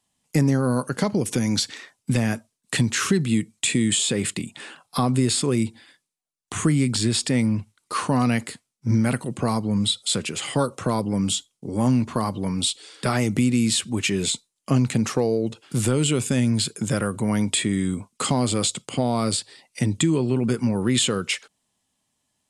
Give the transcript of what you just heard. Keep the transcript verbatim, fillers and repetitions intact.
And there are a couple of things that contribute to safety. Obviously, pre-existing chronic medical problems such as heart problems, lung problems, diabetes, which is uncontrolled. Those are things that are going to cause us to pause and do a little bit more research.